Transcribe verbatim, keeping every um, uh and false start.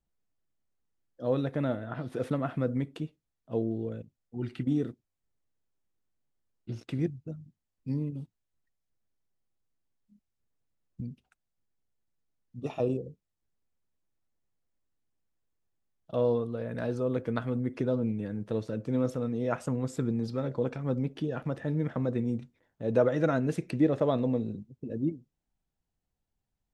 اقول لك انا في افلام احمد مكي او والكبير. الكبير ده. مم. دي حقيقة. اه والله، يعني عايز اقول لك ان احمد مكي ده من، يعني انت لو سالتني مثلا ايه احسن ممثل بالنسبه لك، اقول لك احمد مكي، احمد حلمي، محمد هنيدي. ده بعيدا عن الناس الكبيره طبعا اللي هم الناس القديم.